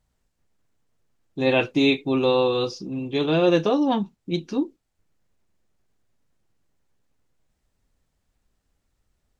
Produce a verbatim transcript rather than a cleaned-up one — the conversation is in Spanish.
Leer artículos, mm, yo lo hago de todo. ¿Y tú?